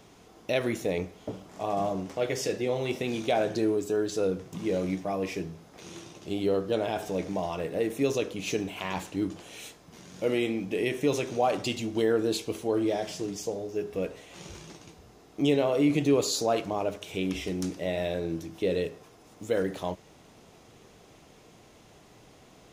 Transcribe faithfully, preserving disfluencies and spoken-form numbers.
everything. Um, like I said, the only thing you got to do is there's a, you know, you probably should, you're going to have to, like, mod it. It feels like you shouldn't have to. I mean, it feels like, why did you wear this before you actually sold it? But, you know, you can do a slight modification and get it very comfortable.